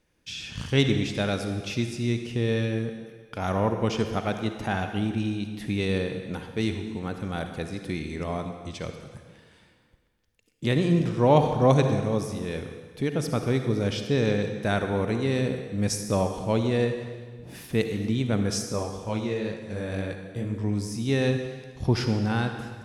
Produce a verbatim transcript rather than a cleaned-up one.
خیلی بیشتر از اون چیزیه که قرار باشه فقط یه تغییری توی نحوه حکومت مرکزی توی ایران ایجاد کنه. یعنی این راه راه درازیه. توی قسمت‌های گذشته درباره مصداق‌های فعلی و مصداق‌های امروزی خشونت